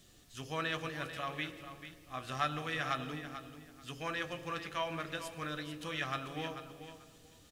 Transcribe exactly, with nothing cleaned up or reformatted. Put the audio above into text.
زخونه يكون إرتراوي أبزهالو يهالو زخونه يكون بوليتيكاو مرقص كون رئيتو يهالو